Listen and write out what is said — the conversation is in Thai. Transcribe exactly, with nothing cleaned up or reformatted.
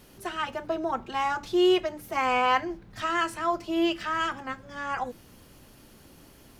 จ่ายกันไปหมดแล้วที่เป็นแสนค่าเช่าที่ค่าพนักงานโอ้